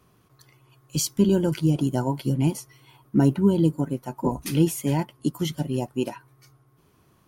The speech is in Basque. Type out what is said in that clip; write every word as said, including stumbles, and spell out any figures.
Espeleologiari dagokionez, Mairuelegorretako leizeak ikusgarriak dira.